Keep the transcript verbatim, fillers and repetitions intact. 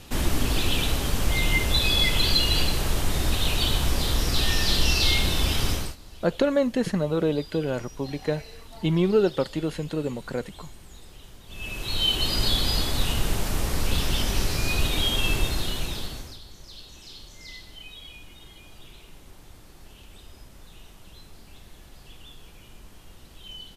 Actualmente es senador electo de la República y miembro del Partido Centro Democrático.